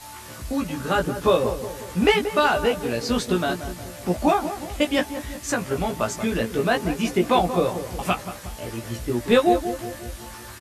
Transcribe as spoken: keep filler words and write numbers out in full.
ou du gras de porc, mais pas avec de la sauce tomate. Pourquoi? Eh bien, simplement parce que la tomate n'existait pas encore. Enfin, elle existait au Pérou,